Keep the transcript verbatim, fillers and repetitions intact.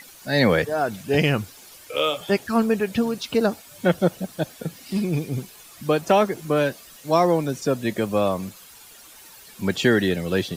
Anyway. God damn. Ugh. They call me the two-inch killer. But talk. But while we're on the subject of um, maturity in a relationship.